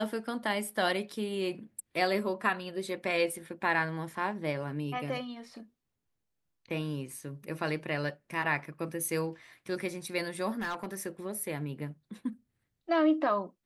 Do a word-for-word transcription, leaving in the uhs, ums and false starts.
Ela foi contar a história que ela errou o caminho do G P S e foi parar numa favela, É, amiga. tem isso. Tem isso. Eu falei pra ela, caraca, aconteceu aquilo que a gente vê no jornal, aconteceu com você, amiga. Não, então.